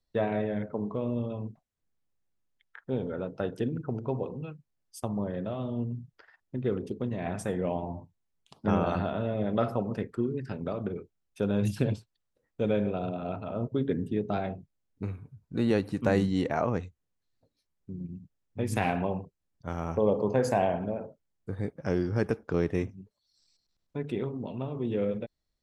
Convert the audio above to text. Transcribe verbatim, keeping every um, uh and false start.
trai không có, cái gọi là tài chính không có vững á. Xong rồi nó nó kêu là chưa có nhà ở Sài Gòn, nên là ờ, hả, nó không có thể cưới cái thằng đó được, cho nên cho nên là hả, quyết định chia tay. ừ. Lý do chia tay Ừ. gì ảo rồi. Ừ. Thấy xàm không? Ờ, Tôi là tôi thấy xàm đó. ừ, hơi tức cười thì. Cái kiểu bọn nó bây giờ